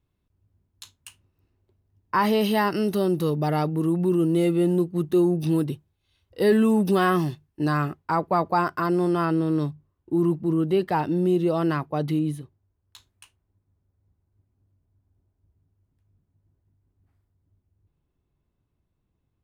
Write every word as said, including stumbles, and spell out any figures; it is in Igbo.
Ahịhịa ndụ ndụ gbara gburugburu n'ebe nnukwute ugwu dị. Elu ugwu ahụ na-akwakwa anụnụ anụnụ urukpuru dịka mmiri ọ na-akwado izo.